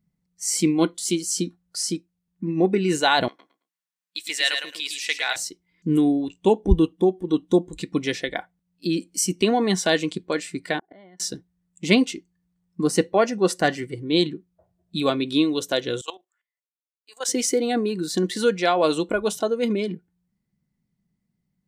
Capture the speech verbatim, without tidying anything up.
se, se, se, se mobilizaram e fizeram, fizeram com que isso chegasse no topo do topo do topo que podia chegar. E se tem uma mensagem que pode ficar, é essa. Gente, você pode gostar de vermelho e o amiguinho gostar de azul e vocês serem amigos. Você não precisa odiar o azul para gostar do vermelho.